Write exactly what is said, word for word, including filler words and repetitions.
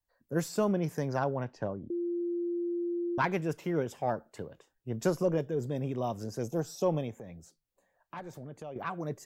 There's so many things I want to tell you. I could just hear his heart to it. You're just looking at those men he loves and says, there's so many things I just want to tell you. I want to